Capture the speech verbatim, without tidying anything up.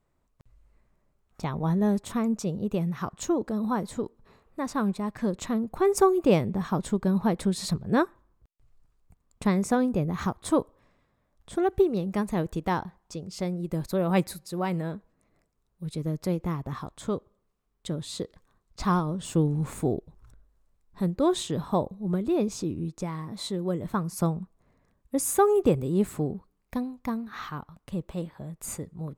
讲完了穿紧一点的好处跟坏处，那上瑜伽课穿宽松一点的好处跟坏处是什么呢？穿松一点的好处，除了避免刚才有提到紧身衣的所有坏处之外呢，我觉得最大的好处就是超舒服。很多时候我们练习瑜伽是为了放松，而松一点的衣服刚刚好可以配合此目